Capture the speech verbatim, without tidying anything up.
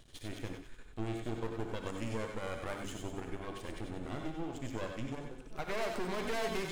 ठीक है, तो इसके ऊपर कोई पाबंदी है प्राइवेसी को वेबसाइट में ना दी हो, उसकी जवाब दी है। अगर हुकूमत